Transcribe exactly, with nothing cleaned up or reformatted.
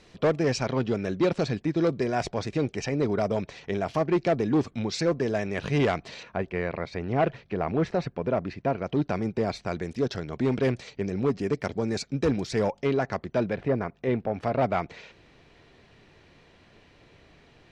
Director de Desarrollo en el Bierzo es el título de la exposición que se ha inaugurado en la Fábrica de Luz, Museo de la Energía. Hay que reseñar que la muestra se podrá visitar gratuitamente hasta el veintiocho de noviembre en el Muelle de Carbones del museo en la capital berciana, en Ponferrada.